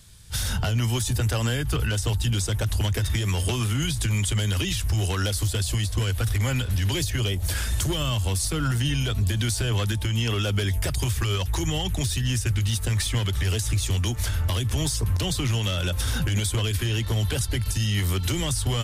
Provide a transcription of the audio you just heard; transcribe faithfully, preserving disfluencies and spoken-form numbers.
Un nouveau site internet, la sortie de sa quatre-vingt-quatrième revue. C'est une semaine riche pour l'association Histoire et Patrimoine du Bressuret. Thouars, seule ville des Deux-Sèvres à détenir le label quatre fleurs. Comment concilier cette distinction avec les restrictions d'eau? Réponse dans ce journal. Une soirée féerique en perspective demain soir.